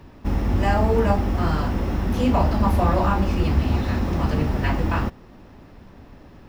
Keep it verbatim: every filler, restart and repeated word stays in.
แล้วแล้วที่บอกต้องมา follow up นี่คือยังไงอะคะคุณหมอจะเป็นคนนัดหรือเปล่า